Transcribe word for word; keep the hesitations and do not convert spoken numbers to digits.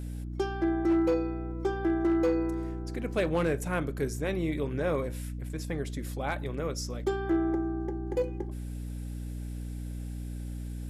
It's good to play one at a time, because then you, you'll know if, if this finger's too flat, you'll know it's like